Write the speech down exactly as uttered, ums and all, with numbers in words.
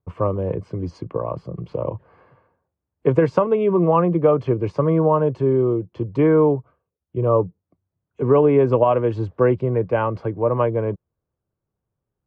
from it. It's going to be super awesome. So if there's something you've been wanting to go to, if there's something you wanted to, to do, you know, it really is, a lot of it's just breaking it down to like, what am I going to